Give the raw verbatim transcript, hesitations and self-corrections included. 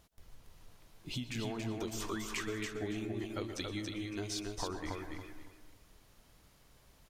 He joined the Free Trade wing of the Unionist Party.